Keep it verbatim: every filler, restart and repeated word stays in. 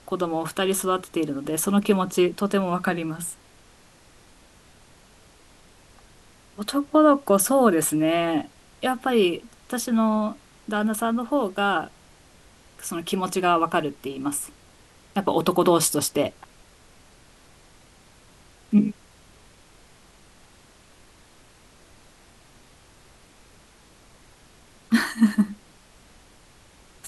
子供をふたり育てているので、その気持ちとてもわかります。男の子、そうですね。やっぱり私の旦那さんの方がその気持ちがわかるって言います。やっぱ男同士として。うん。